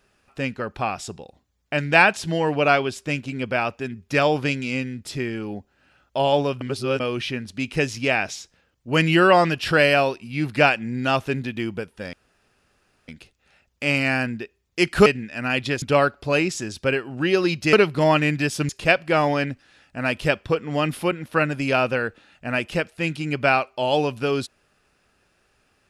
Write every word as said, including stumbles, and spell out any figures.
think are possible. And that's more what I was thinking about than delving into all of those emotions, because yes, when you're on the trail, you've got nothing to do but think. And it couldn't, and I just dark places, but it really did have gone into some, kept going, and I kept putting one foot in front of the other, and I kept thinking about all of those